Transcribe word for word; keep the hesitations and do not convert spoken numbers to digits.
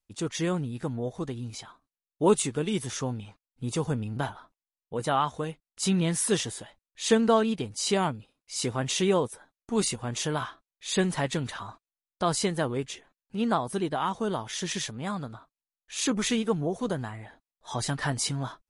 就只有你一个模糊的印象。我举个例子说明，你就会明白了。我叫阿辉，今年四十岁，身高 一点七二米，喜欢吃柚子，不喜欢吃辣，身材正常。到现在为止，你脑子里的阿辉老师是什么样的呢？是不是一个模糊的男人？好像看清了。